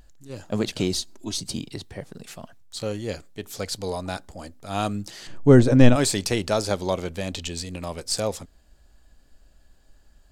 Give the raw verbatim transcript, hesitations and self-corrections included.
Yeah. In which case, O C T is perfectly fine. So, yeah, a bit flexible on that point. Um, whereas, and then O C T does have a lot of advantages in and of itself.